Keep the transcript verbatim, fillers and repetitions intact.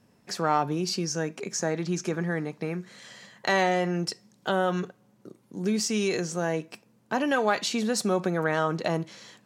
Robbie. She's like excited he's given her a nickname. And um, Lucy is like, I don't know why, she's just moping around, and